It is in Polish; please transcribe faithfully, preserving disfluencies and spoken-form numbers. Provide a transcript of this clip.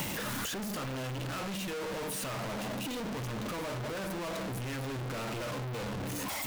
Przystanęli, aby się odsapać i uporządkować bezład ugniewnych w gardle odbojów.